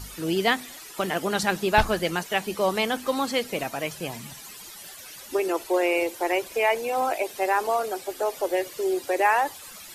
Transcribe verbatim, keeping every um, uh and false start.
fluida, con algunos altibajos de más tráfico o menos. ¿Cómo se espera para este año? Bueno, pues para este año esperamos nosotros poder superar